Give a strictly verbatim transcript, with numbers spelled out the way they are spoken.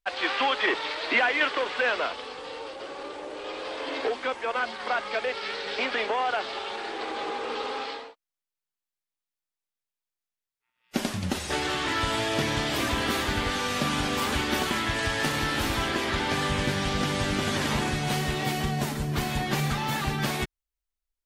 Atitude e Ayrton Senna. O campeonato praticamente indo embora.